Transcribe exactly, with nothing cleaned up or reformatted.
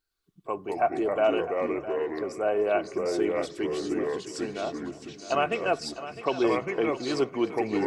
probably happy about it because they uh, can see this picture sooner. And I think that's probably a, it is a good thing